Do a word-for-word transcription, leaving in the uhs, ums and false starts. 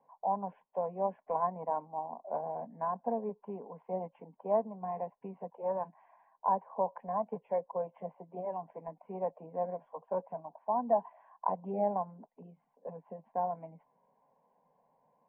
Ono što još planiramo e, napraviti u sljedećim tjednima je raspisati jedan ad hoc natječaj koji će se dijelom financirati iz Europskog socijalnog fonda, a dijelom iz sredstava ministarstva